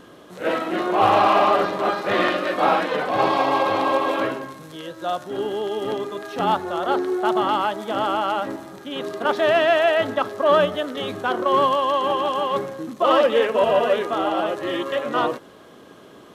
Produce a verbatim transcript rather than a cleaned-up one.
Не забудут часа расставания и в сражениях пройденных дорог боевой водитель нас